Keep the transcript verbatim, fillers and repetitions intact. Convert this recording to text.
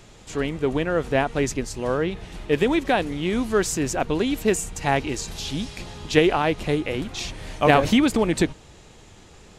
Dream. The winner of that plays against Lurie. And then we've got Mew versus, I believe his tag is Jeek, J I K H. Okay. Now, he was the one who took